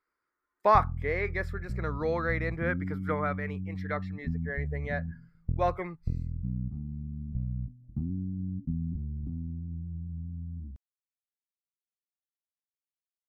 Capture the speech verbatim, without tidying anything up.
Fuck, okay? Guess we're just gonna roll right into it because we don't have any introduction music or anything yet. Welcome.